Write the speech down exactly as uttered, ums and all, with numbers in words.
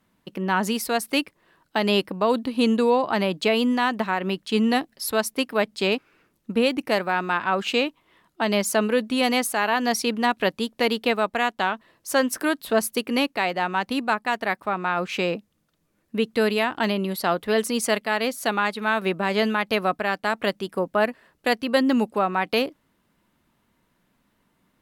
એક નાઝી સ્વસ્તિક અને એક બૌદ્ધ હિન્દુઓ અને જૈનના ધાર્મિક ચિહ્ન સ્વસ્તિક વચ્ચે ભેદ કરવામાં આવશે અને સમૃદ્ધિ અને સારા નસીબના પ્રતીક તરીકે વપરાતા સંસ્કૃત સ્વસ્તિકને કાયદામાંથી બાકાત રાખવામાં આવશે. વિક્ટોરિયા અને ન્યૂ સાઉથ વેલ્સની સરકારે સમાજમાં વિભાજન માટે વપરાતા પ્રતીકો પર પ્રતિબંધ મૂકવા માટે